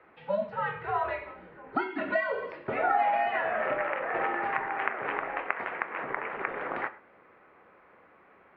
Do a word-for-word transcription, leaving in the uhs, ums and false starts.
Full time comic with the belt. Here I am.